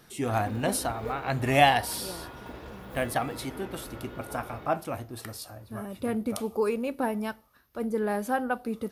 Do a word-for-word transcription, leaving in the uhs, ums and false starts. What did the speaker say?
Yohanes sama Andreas. Ya. Dan sampai situ terus sedikit percakapan, setelah itu selesai. Nah, dan di buku ini banyak penjelasan lebih detail